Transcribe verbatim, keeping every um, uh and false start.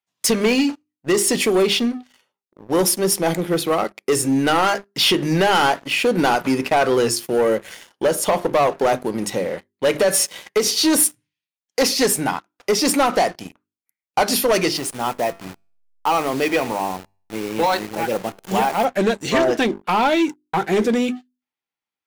to me, this situation, Will Smith smacking Chris Rock, is not, should not, should not be the catalyst for let's talk about black women's hair. Like that's, it's just, it's just not. It's just not that deep. I just feel like it's just not that deep. I don't know. Maybe I'm wrong. Maybe, well, maybe I, I, I get a bunch of black. Yeah, I, and that, here's but, the thing. I, uh, Anthony,